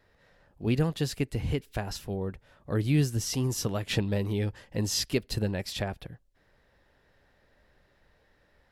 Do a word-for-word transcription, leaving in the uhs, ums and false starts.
We don't just get to hit fast forward or use the scene selection menu and skip to the next chapter.